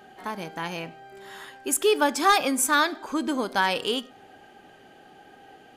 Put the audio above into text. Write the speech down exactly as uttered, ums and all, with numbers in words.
रहता है। इसकी वजह इंसान खुद होता है। एक